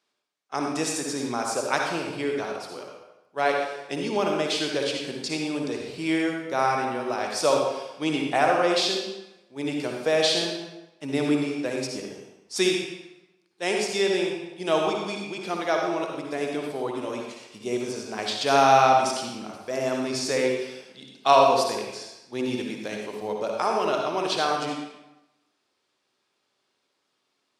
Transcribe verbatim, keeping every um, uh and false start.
I'm distancing myself. I can't hear God as well, right? And you want to make sure that you're continuing to hear God in your life. So we need adoration, we need confession, and then we need thanksgiving. See, Thanksgiving, you know, we we, we come to God, we want to we thank him for, you know, he, he gave us this nice job, he's keeping our family safe, all those things we need to be thankful for. But I want to I want to challenge you.